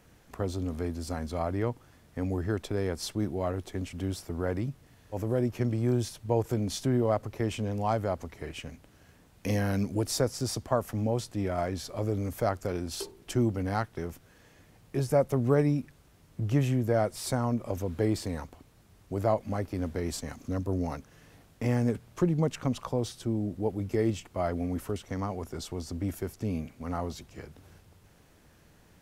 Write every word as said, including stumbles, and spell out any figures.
president of A-Designs Audio, and we're here today at Sweetwater to introduce the Ready. Well, the Ready can be used both in studio application and live application. And what sets this apart from most D Is, other than the fact that it's tube and active, is that the Ready gives you that sound of a bass amp without miking a bass amp, number one. And it pretty much comes close to what we gauged by when we first came out with this, was the B fifteen when I was a kid.